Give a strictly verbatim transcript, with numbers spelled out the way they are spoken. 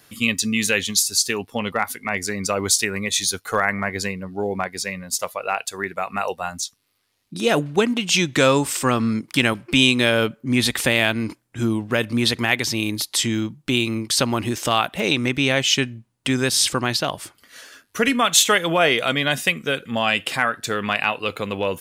Speaking into newsagents to steal pornographic magazines, I was stealing issues of Kerrang magazine and Raw magazine and stuff like that to read about metal bands. Yeah, when did you go from, you know, being a music fan who read music magazines to being someone who thought, hey, maybe I should do this for myself? Pretty much straight away. I mean, I think that my character and my outlook on the world